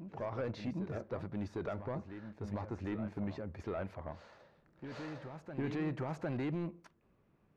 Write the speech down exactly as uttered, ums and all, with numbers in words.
Sprache entschieden, das, dafür bin ich sehr dankbar. Das macht das Leben für mich ein bisschen einfacher. Hirojay, du hast dein Leben